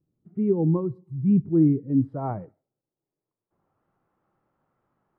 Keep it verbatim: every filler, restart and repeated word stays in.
feel most deeply inside.